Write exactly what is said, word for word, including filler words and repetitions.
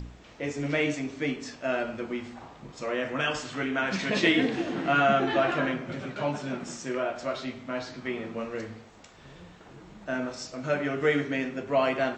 It's an amazing feat um, that we've, sorry, everyone else has really managed to achieve um, by coming from different continents to, uh, to actually manage to convene in one room. Um, I hope you'll agree with me that the bride and